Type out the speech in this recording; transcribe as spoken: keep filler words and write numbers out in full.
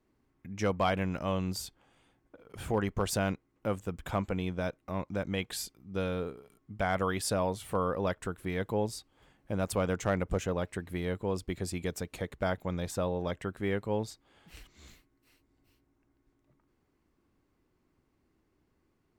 Joe Biden owns forty percent of the company that uh, that makes the battery cells for electric vehicles. And that's why they're trying to push electric vehicles, because he gets a kickback when they sell electric vehicles.